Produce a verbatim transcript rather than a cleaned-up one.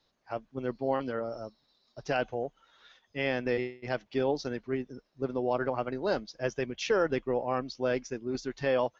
have when they're born, they're a, a tadpole, and they have gills and they breathe, live in the water, don't have any limbs. As they mature, they grow arms, legs, they lose their tail,